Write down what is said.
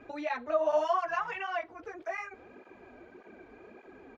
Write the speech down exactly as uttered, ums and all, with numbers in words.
กูอยากรู้เล่าให้หน่อยกูตื่นเต้น